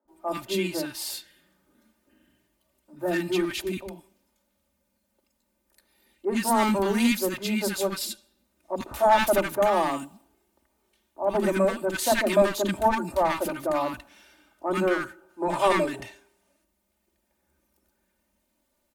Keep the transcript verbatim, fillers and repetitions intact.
of Jesus than Jewish people. Islam believes that Jesus was a prophet of God, probably the, mo- the second most important prophet of God under Muhammad.